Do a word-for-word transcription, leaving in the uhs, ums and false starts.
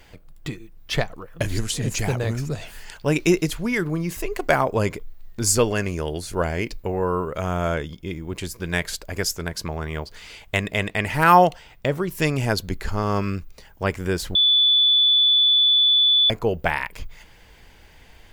Dude, chat room. Have you ever seen it's a chat the room? Next thing. Like, it, it's weird when you think about, like, Zillennials, right? Or, uh, which is the next, I guess the next millennials. And, and, and how everything has become like this cycle back.